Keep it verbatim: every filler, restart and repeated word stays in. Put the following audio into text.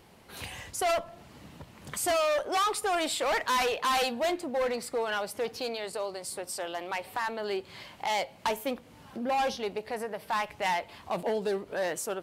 So, so long story short, I, I went to boarding school when I was thirteen years old in Switzerland. My family, uh, I think largely because of the fact that of all the uh, sort of